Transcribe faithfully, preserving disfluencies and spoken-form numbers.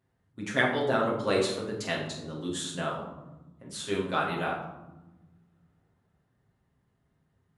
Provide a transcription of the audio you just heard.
We trampled down a place for the tent in the loose snow, and soon got it up.